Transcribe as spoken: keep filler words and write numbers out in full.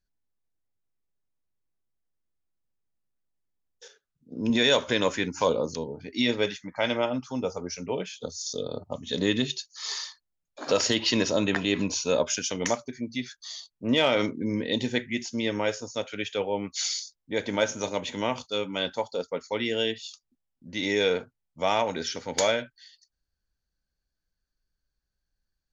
Ja, ja, Pläne auf jeden Fall. Also Ehe werde ich mir keine mehr antun, das habe ich schon durch, das äh, habe ich erledigt. Das Häkchen ist an dem Lebensabschnitt schon gemacht, definitiv. Ja, im im Endeffekt geht es mir meistens natürlich darum, ja, die meisten Sachen habe ich gemacht. Äh, meine Tochter ist bald volljährig. Die Ehe war und ist schon vorbei.